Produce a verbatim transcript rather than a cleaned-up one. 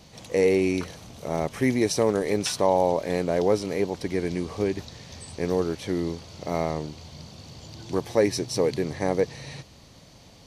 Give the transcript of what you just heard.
a uh, previous owner install, and I wasn't able to get a new hood in order to um, replace it so it didn't have it.